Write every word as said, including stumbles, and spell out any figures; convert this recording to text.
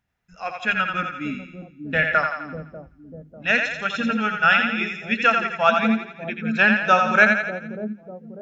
Option number B, data. Next, question number nine is which of the following represent the correct